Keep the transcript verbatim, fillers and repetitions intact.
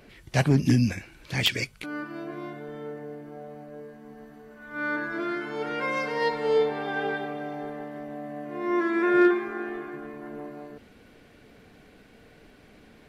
Dat wird nimmer. Das ist weg.